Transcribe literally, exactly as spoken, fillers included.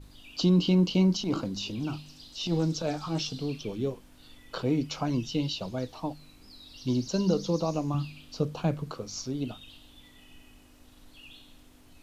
今天天气很晴朗，气温在二十度左右，可以穿一件小外套。你真的做到了吗？这太不可思议了。